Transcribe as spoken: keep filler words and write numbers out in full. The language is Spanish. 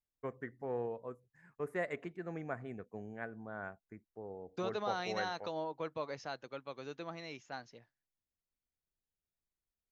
O tipo, o, o sea, es que yo no me imagino con un alma tipo Tú no te cuerpo a imaginas cuerpo. como cuerpo, exacto, cuerpo, a cuerpo, tú te imaginas distancia.